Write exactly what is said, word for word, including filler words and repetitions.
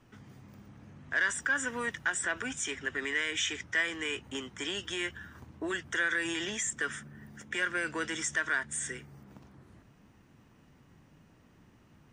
рассказывают о событиях, напоминающих тайные интриги ультрароялистов в первые годы реставрации.